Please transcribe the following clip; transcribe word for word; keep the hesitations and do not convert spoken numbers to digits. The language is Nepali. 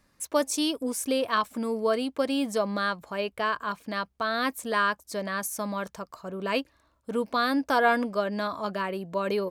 त्यसपछि उसले आफ्नो वरिपरि जम्मा भएका आफ्ना पाँच लाखजना समर्थकहरूलाई रूपान्तरण गर्न अगाडि बढ्यो।